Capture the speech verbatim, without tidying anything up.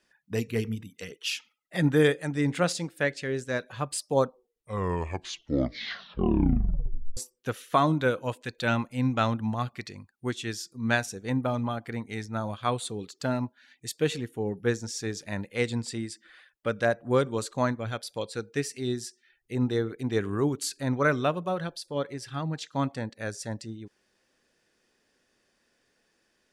they gave me the edge. And the and the interesting fact here is that HubSpot, uh, HubSpot was the founder of the term inbound marketing, which is massive. Inbound marketing is now a household term, especially for businesses and agencies. But that word was coined by HubSpot. So this is in their in their roots. And what I love about HubSpot is how much content, as Santi